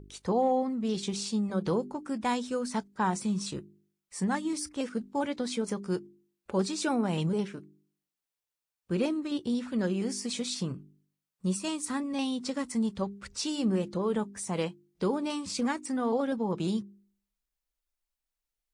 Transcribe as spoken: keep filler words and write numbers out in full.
キトーンビー出身の同国代表サッカー選手。スナユスケフッポルト所属。ポジションは エムエフ。ブレンビーフのユース出身。にせんさんねんいちがつにトップチームへ登録され、同年しがつのオールボー ビー。